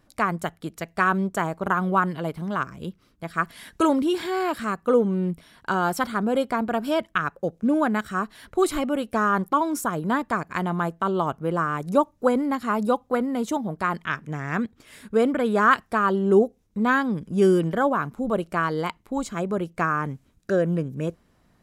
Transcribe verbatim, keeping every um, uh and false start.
การจัดกิจกรรมแจกรางวัลอะไรทั้งหลายนะคะกลุ่มที่ห้าค่ะกลุ่มสถานบริการประเภทอาบอบนวดนะคะผู้ใช้บริการต้องใส่หน้ากากอนามัยตลอดเวลายกเว้นนะคะยกเว้นในช่วงของการอาบน้ำเว้นระยะการลุกนั่งยืนระหว่างผู้บริการและผู้ใช้บริการเกินหนึ่งเมตร